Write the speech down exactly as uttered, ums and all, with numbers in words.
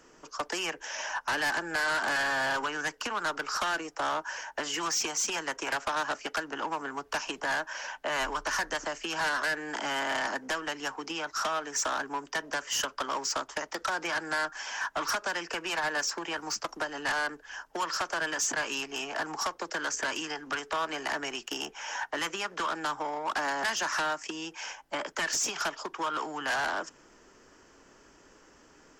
خطير على أن ويذكرنا بالخارطة الجيوسياسية التي رفعها في قلب الأمم المتحدة وتحدث فيها عن الدولة اليهودية الخالصة الممتدة في الشرق الأوسط. في اعتقادي أن الخطر الكبير على سوريا المستقبل الآن هو الخطر الإسرائيلي، المخطط الإسرائيلي البريطاني الأمريكي الذي يبدو أنه نجح في ترسيخ الخطوة الأولى